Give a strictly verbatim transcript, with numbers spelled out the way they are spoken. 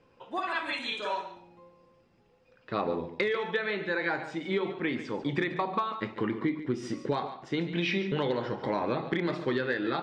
Buon appetito! Cavolo. E ovviamente ragazzi io ho preso i tre babà, eccoli qui, questi qua semplici, uno con la cioccolata, prima sfogliatella,